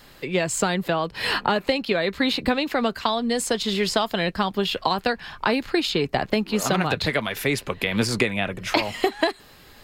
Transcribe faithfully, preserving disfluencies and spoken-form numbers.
Yes, Seinfeld. Uh, thank you. I appreciate coming from a columnist such as yourself and an accomplished author. I appreciate that. Thank you well, so much. I'm going to have to pick up my Facebook game. This is getting out of control.